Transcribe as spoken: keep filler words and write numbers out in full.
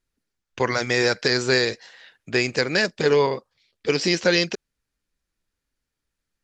por la inmediatez de, de Internet, pero, pero sí estaría